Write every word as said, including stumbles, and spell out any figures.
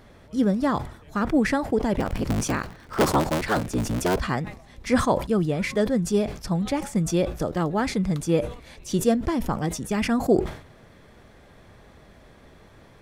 易文耀、华埠商户代表陪同下和黄宏畅进行交谈，之后又沿实德顿街从 Jackson 街走到 Washington 街，期间拜访了几家商户。